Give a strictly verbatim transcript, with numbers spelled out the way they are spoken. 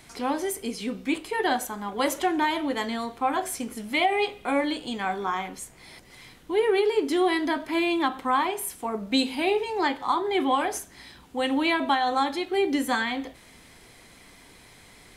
Sclerosis is ubiquitous on a Western diet with animal products since very early in our lives. We really do end up paying a price for behaving like omnivores when we are biologically designed